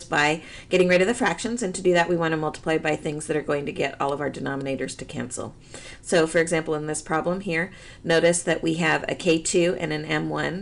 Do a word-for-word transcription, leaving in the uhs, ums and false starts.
by getting rid of the fractions, and to do that we want to multiply by things that are going to get all of our denominators to cancel. So for example, in this problem here, notice that we have a K two and an M one